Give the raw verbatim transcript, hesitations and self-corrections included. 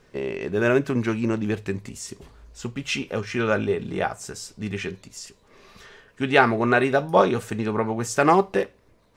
ed è veramente un giochino divertentissimo. Su P C è uscito dall'Early Access di recentissimo. Chiudiamo con Narita Boy, ho finito proprio questa notte.